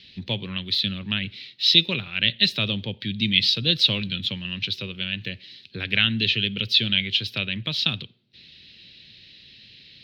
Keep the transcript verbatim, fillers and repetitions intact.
un po' per una questione ormai secolare, è stata un po' più dimessa del solito. Insomma, non c'è stata ovviamente la grande celebrazione che c'è stata in passato.